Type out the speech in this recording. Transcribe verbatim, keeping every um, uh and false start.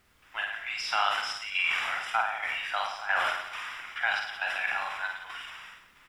Whenever he saw the sea or fire, he fell silent, impressed by their elemental